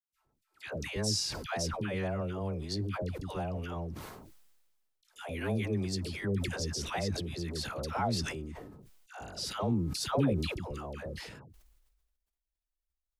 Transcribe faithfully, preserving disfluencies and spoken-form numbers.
dance by somebody I don't know and music by people I don't know. Uh, you're not getting the music here because it's licensed music, so it's obviously uh, some somebody people know, but